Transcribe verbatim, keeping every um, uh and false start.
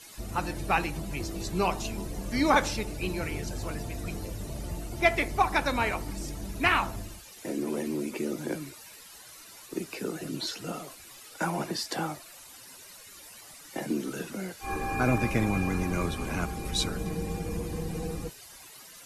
have the Dvali do business, not you. Do you have shit in your ears as well as between you? Get the fuck out of my office! Now! And when we kill him, we kill him slow. I want his tongue. And liver. I don't think anyone really knows what happened for certain.